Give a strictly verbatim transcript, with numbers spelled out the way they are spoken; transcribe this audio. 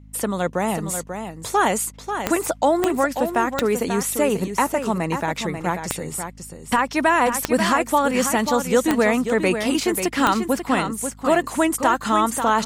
Similar brands. Similar brands. Plus, Plus, Quince only Quince works with only factories works that use safe and ethical manufacturing, manufacturing practices. practices. Pack your bags Pack your with high-quality essentials high you'll be wearing for vacations to come with Quince. Go to quince dot com slash